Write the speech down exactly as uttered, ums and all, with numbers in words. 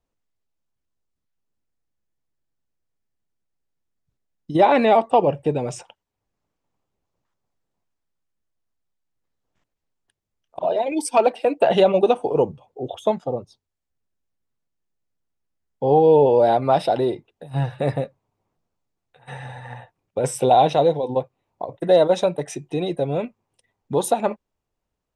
يعني يعتبر كده مثلا. اه يعني بص هقول لك، انت هي موجوده في اوروبا وخصوصا فرنسا. اوه يا عم عاش عليك. بس لا عاش عليك والله. أو كده يا باشا انت كسبتني تمام. بص احنا